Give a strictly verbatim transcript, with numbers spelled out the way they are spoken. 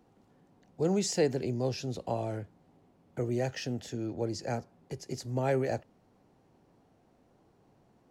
When we say that emotions are a reaction to what is out, it's it's my reaction.